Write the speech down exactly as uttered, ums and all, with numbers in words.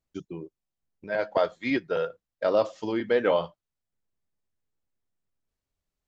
né, com a vida, ela flui melhor.